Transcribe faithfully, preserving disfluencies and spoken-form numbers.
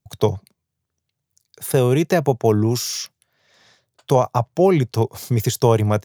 οκτώ. Θεωρείται από πολλούς το απόλυτο μυθιστόρημα